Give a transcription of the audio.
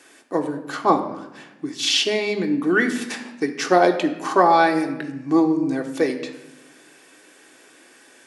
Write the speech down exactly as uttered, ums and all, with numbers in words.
Overcome with shame and grief, they tried to cry and bemoan their fate.